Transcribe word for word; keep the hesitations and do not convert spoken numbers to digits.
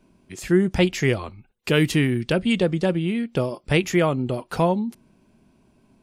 through Patreon. Go to w w w dot patreon dot com